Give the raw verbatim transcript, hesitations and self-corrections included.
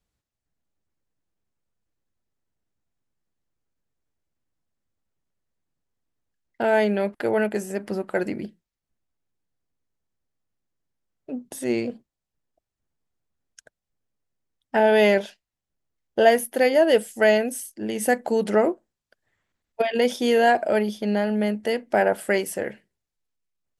Ay, no, qué bueno que sí se puso Cardi B. Sí. A ver, la estrella de Friends, Lisa Kudrow, fue elegida originalmente para Fraser.